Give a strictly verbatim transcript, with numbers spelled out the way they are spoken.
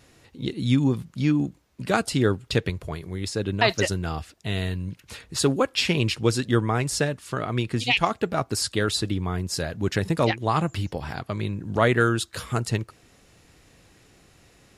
you you got to your tipping point where you said enough is enough. And so what changed? Was it your mindset? For I mean, because yes. you talked about the scarcity mindset, which I think a yeah. lot of people have. I mean, writers, content